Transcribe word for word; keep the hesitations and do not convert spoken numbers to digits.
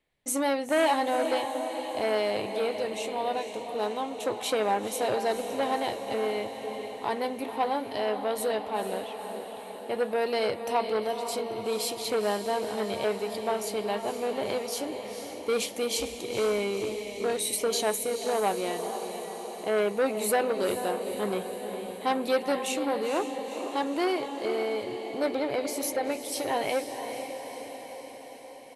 Bizim evde hani öyle eee, geri dönüşüm olarak da kullanılan çok şey var. Mesela özellikle hani eee annemgil falan eee, vazo yaparlar. Ya da böyle tablolar için değişik şeylerden hani evdeki bazı şeylerden böyle ev için değişik değişik eee, böyle süs eşyası yapıyorlar yani. Eee, böyle güzel oluyor da hani hem geri dönüşüm oluyor hem de eee, ne bileyim evi süslemek için hani ev